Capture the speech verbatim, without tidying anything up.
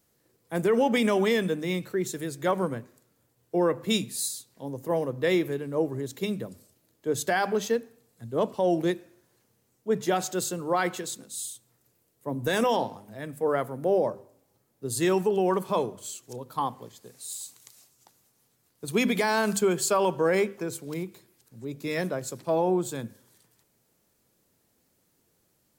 And there will be no end in the increase of his government or of peace on the throne of David and over his kingdom, to establish it and to uphold it with justice and righteousness from then on and forevermore. The zeal of the Lord of hosts will accomplish this. As we began to celebrate this week, weekend, I suppose, and